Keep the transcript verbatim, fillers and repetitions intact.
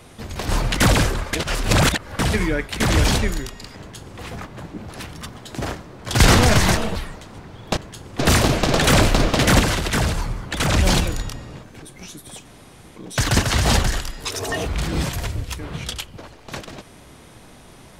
Kill you, I kill you, I kill you.